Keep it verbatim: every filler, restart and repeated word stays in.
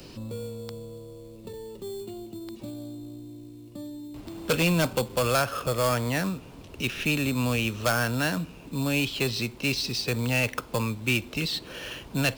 Πριν από πολλά χρόνια η φίλη μου η Βάνα μου είχε ζητήσει σε μια εκπομπή της να